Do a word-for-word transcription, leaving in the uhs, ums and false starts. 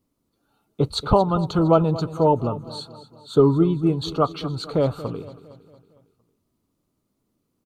It's common to run into problems, so read the instructions carefully.